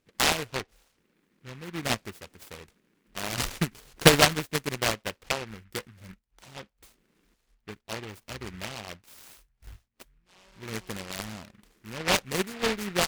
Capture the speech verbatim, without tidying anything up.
I hope, well, maybe not this episode, because uh, I'm just thinking about the problem of getting him out with all those other mobs lurking around. You know what? Maybe we'll leave that